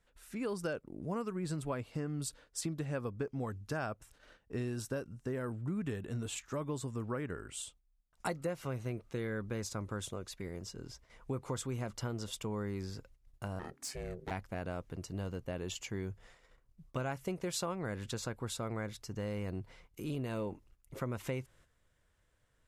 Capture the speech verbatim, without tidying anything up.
feels that one of the reasons why hymns seem to have a bit more depth is that they are rooted in the struggles of the writers. I definitely think they're based on personal experiences. Well, of course, we have tons of stories uh, to back that up and to know that that is true. But I think they're songwriters, just like we're songwriters today. And, you know, from a faith